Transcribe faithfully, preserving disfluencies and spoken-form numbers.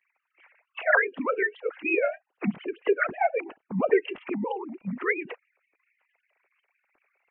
Karen's mother, Sophia, insisted on having Mother Kiss Me Moan engraved